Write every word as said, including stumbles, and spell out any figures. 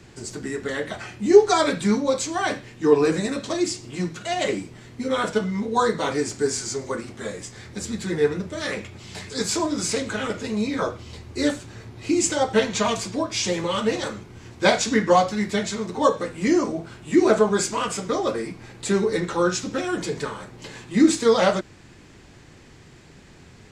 to be a bad guy. You got to do what's right. You're living in a place, you pay. You don't have to worry about his business and what he pays. It's between him and the bank. It's sort of the same kind of thing here. If he's not paying child support, shame on him. That should be brought to the attention of the court. But you, you have a responsibility to encourage the parenting time. You still have a